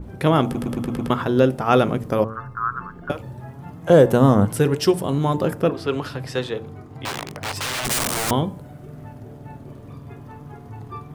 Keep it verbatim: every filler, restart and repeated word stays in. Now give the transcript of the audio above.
كمان ما حللت عالم اكثر ايه تماما، تصير بتشوف انماط اكثر، بصير مخك يسجل انماط